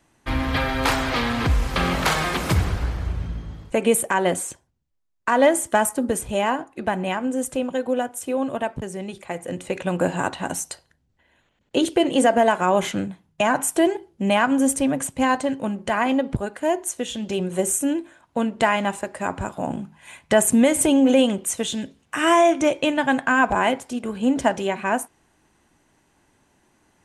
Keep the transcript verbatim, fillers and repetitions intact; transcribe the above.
Vergiss alles. Alles, was du bisher über Nervensystemregulation oder Persönlichkeitsentwicklung gehört hast. Ich bin Isabella Rauschen, Ärztin, Nervensystemexpertin und deine Brücke zwischen dem Wissen und deiner Verkörperung. Das Missing Link zwischen all der inneren Arbeit, die du hinter dir hast,